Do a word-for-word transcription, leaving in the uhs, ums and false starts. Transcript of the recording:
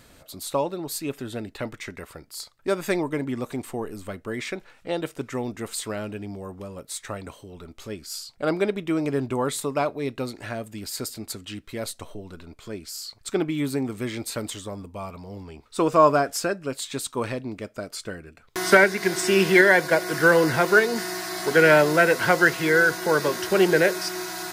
It's installed, and we'll see if there's any temperature difference. The other thing we're going to be looking for is vibration, and if the drone drifts around anymore while it's trying to hold in place. And I'm going to be doing it indoors, so that way it doesn't have the assistance of G P S to hold it in place. It's going to be using the vision sensors on the bottom only. So with all that said, let's just go ahead and get that started. So as you can see here, I've got the drone hovering. We're going to let it hover here for about twenty minutes.